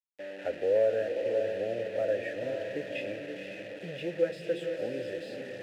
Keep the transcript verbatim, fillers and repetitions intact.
Agora eu vou para junto de ti e digo estas coisas